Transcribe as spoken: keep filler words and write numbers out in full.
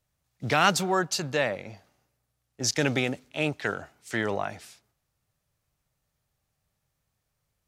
God's word today is going to be an anchor for your life.